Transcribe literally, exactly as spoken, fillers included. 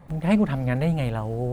มึงจะให้กูทำงานได้ไงเรา